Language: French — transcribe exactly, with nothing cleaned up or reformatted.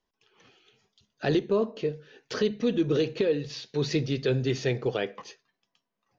À l'époque, très peu de Breakels possédaient un dessin correct.